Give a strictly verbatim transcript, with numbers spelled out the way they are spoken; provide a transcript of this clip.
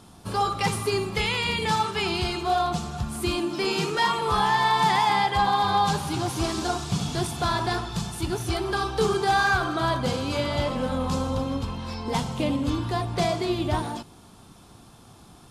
Que sin ti no vivo, sin ti me muero. Sigo siendo tu espada, sigo siendo tu dama de hierro, la que nunca te dirá